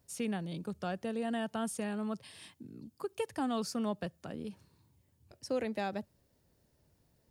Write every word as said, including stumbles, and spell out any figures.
sinä niin kuin taiteilijana ja tanssijana, mutta ketkä on ollut sun opettajia? Suurimpia opettajia